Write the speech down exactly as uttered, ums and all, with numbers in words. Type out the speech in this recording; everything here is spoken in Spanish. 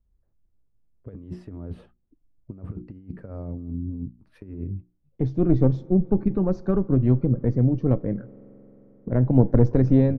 Buenísimo eso. Una frutica, un... Sí. Estos resorts un poquito más caros, pero yo digo que merece mucho la pena. Eran como tres mil trescientos.